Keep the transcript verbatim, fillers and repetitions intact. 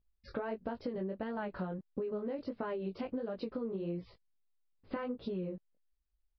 subscribe button and the bell icon. We will notify you technological news. Thank you.